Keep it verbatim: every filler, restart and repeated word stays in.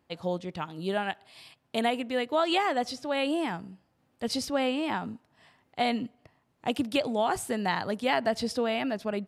like, hold your tongue. You don't, and I could be like, well, yeah, that's just the way I am. That's just the way I am. And I could get lost in that. Like, yeah, that's just the way I am. That's what I,